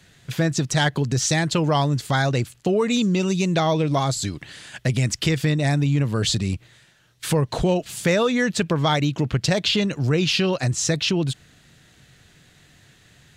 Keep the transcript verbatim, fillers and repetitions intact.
Offensive tackle DeSanto Rollins filed a forty million dollars lawsuit against Kiffin and the university for, quote, failure to provide equal protection, racial, and sexual discrimination.